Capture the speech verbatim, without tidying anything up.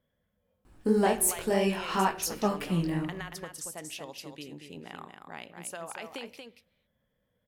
Let's play Hot Volcano. And that's what's essential to being female, right? And so I think